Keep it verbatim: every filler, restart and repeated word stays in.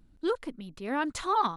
Look at me, dear, I'm Tom.